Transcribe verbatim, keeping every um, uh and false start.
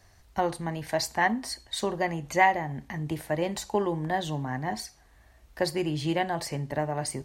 Els manifestants s'organitzaren en diferents columnes humanes que es dirigiren al centre de la ciutat.